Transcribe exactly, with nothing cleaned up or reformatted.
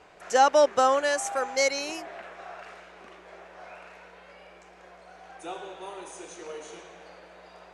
Double bonus for Mitty. Double bonus situation.